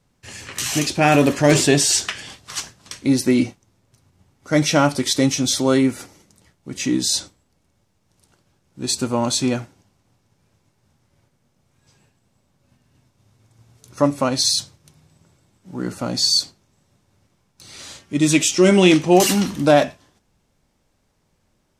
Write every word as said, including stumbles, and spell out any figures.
Next part of the process is the crankshaft extension sleeve, which is this device here. Front face, rear face. It is extremely important that